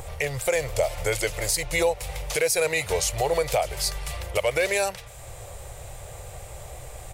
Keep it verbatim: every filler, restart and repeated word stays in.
enfrenta desde el principio tres enemigos monumentales: la pandemia,